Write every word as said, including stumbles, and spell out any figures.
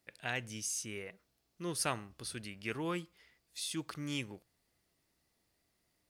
Одиссея. Ну, сам посуди, герой всю книгу